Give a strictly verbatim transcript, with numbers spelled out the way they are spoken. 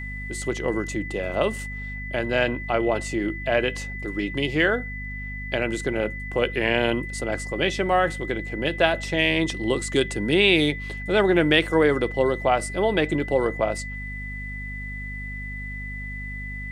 switch over to dev, and then I want to edit the README here, and I'm just going to put in some exclamation marks. We're going to commit that change. Looks good to me. And then we're going to make our way over to pull request, and we'll make a new pull request.